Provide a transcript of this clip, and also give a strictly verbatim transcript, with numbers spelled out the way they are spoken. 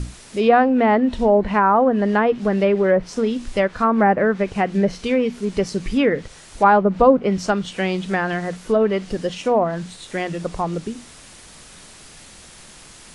The young men told how, in the night when they were asleep, their comrade Ervik had mysteriously disappeared, while the boat in some strange manner had floated to the shore and stranded upon the beach.